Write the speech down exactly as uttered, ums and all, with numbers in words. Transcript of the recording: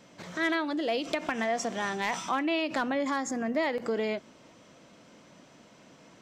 ஆனால் அவங்க வந்து லைட்டாக பண்ணதாக சொல்கிறாங்க. உடனே கமல்ஹாசன் வந்து அதுக்கு ஒரு